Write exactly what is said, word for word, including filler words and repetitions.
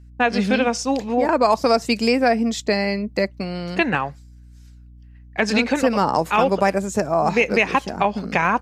Also mhm. ich würde was so... Wo ja, aber auch sowas wie Gläser hinstellen, Decken. Genau. Also die können Zimmer auch, aufbauen, wobei das ist ja auch... Wer, wer hat ja. auch einen Garten?